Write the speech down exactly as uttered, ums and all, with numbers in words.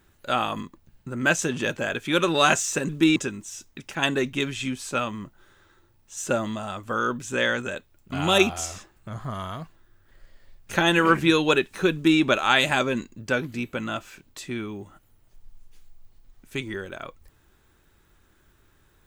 um, the message at that. If you go to the last sentence, it kind of gives you some some uh, verbs there that uh, might uh-huh. kind of reveal what it could be, but I haven't dug deep enough to figure it out.